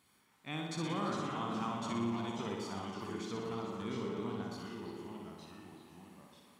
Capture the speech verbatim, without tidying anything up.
And to learn on how to manipulate sounds if you're still kind of new at doing that.